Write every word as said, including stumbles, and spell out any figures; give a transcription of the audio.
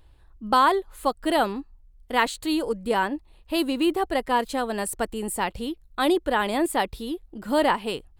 बाल फक्रम राष्ट्रीय उद्यान हे विविध प्रकारच्या वनस्पतींसाठी आणि प्राण्यांसाठी घर आहे.